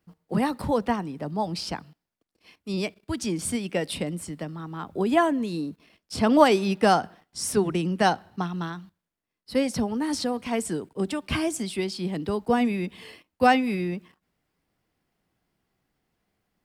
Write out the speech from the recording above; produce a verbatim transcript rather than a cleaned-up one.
我要扩大你的梦想。你不仅是一个全职的妈妈，我要你成为一个属灵的妈妈。所以从那时候开始，我就开始学习很多关于关于